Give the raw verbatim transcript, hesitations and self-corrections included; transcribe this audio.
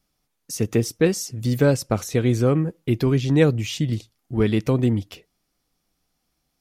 Cette espèce, vivace par ses rhizomes, est originaire du Chili, où elle est endémique.